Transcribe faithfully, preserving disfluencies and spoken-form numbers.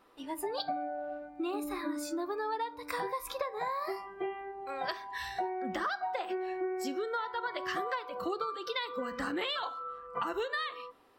言わずに、姉さんは忍の笑った顔が好きだな。うん、だって自分の頭で考えて行動できない子はダメよ。危ない。